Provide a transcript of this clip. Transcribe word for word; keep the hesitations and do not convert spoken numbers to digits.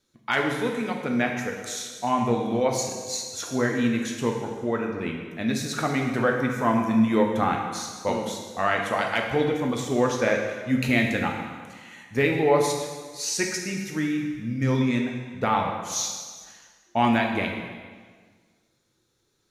I was looking up the metrics on the losses Square Enix took reportedly, and this is coming directly from the New York Times, folks. All right, so I, I pulled it from a source that you can't deny. They lost sixty-three million dollars on that game.